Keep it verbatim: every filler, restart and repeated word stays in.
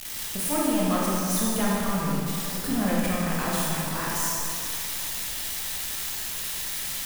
Before the end buttons, he swooped down upon me. I could not have drawn my eyes from my glass.